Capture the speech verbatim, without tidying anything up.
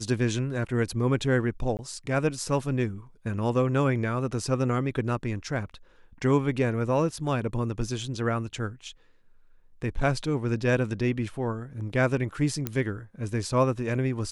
division, after its momentary repulse, gathered itself anew, and although knowing now that the Southern army could not be entrapped, drove again with all its might upon the positions around the church. They passed over the dead of the day before, and gathered increasing vigor as they saw that the enemy was